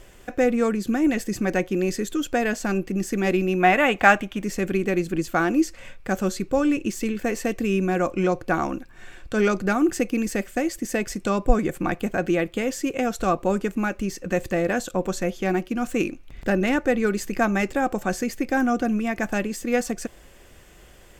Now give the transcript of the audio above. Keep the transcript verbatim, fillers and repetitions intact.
Περιορισμένες τις μετακινήσεις τους πέρασαν την σημερινή μέρα οι κάτοικοι της ευρύτερης Βρισβάνης, καθώς η πόλη εισήλθε σε τριήμερο lockdown. Το lockdown ξεκίνησε χθες στις έξι το απόγευμα και θα διαρκέσει έως το απόγευμα της Δευτέρας, όπως έχει ανακοινωθεί. Τα νέα περιοριστικά μέτρα αποφασίστηκαν όταν μια καθαρίστρια